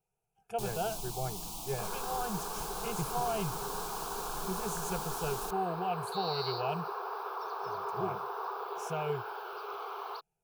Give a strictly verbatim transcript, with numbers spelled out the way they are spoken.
Covered yeah, that. Rewind. Yeah. Rewind. It's fine. Because this is episode four one four, everyone. Oh, so